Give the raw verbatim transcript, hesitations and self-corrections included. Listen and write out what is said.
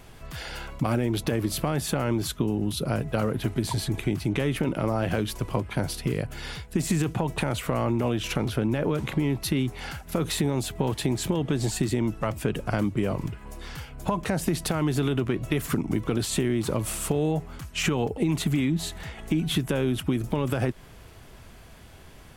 My name is David Spicer. I'm the school's uh, Director of Business and Community Engagement, and I host the podcast here. This is a podcast for our Knowledge Transfer Network community, focusing on supporting small businesses in Bradford and beyond. Podcast this time is a little bit different. We've got a series of four short interviews, each of those with one of the head